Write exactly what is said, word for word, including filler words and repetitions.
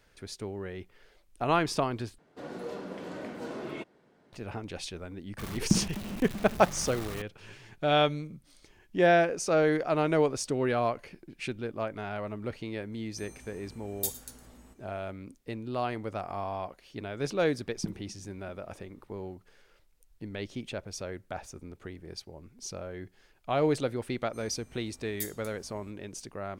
to a story, and I'm starting to did a hand gesture then that you couldn't even see. That's so weird. Um, yeah, so, and I know what the story arc should look like now, and I'm looking at music that is more um, in line with that arc. You know, there's loads of bits and pieces in there that I think will make each episode better than the previous one. So I always love your feedback though, so please do, whether it's on Instagram